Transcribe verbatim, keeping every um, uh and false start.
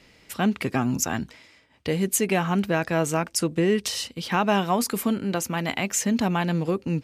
fremdgegangen sein. Der hitzige Handwerker sagt zu Bild: Ich habe herausgefunden, dass meine Ex hinter meinem Rücken